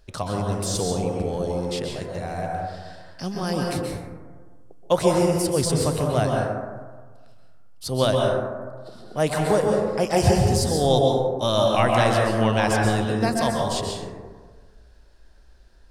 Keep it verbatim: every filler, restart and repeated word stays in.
calling them soy boy and shit like that. I'm like, okay, they did soy, so fucking what? So what? Like, what? I, I hate this whole, uh, our guys are more masculine. That's all bullshit.